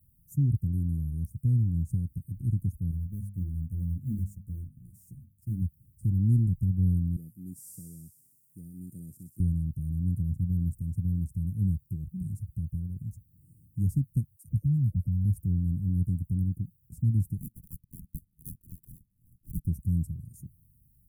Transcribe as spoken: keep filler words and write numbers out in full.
suurta linjaa, jossa toinen on se, että, että yritys voi olla vastuullinen tavallaan omassa toiminnassaan. Siinä, siinä millä tavoin ja missä ja, ja minkälaisena työnantajana, minkälaisena valmistajana se valmistaa ne omat tuotteensa tai palvelunsa. Ja sitten tämä vastuullinen on jotenkin tämmöinen niin snadisti kansalaisuus.